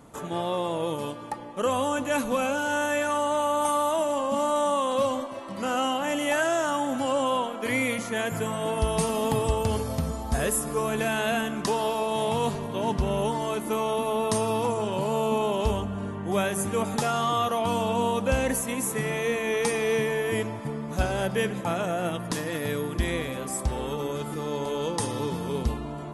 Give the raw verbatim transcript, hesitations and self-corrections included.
مورود هوايا مع اليوم دريشتهم اسكلن بوه طبوثهم واسلح لارعو برسيسين هابب حقني ونصبوثهم